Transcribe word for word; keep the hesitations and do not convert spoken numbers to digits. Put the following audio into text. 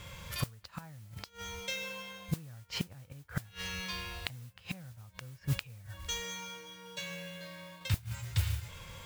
for retirement. We are T I A Crest, and we care about those who care.